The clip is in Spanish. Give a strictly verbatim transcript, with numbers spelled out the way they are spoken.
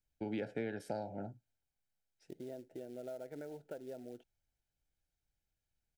tu viaje de egresados, ¿verdad? Sí, entiendo. La verdad que me gustaría mucho.